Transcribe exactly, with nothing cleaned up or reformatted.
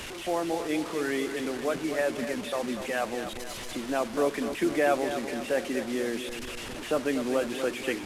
formal inquiry into what he has against all these gavels. He's now broken two gavels in consecutive years. Something the legislature takes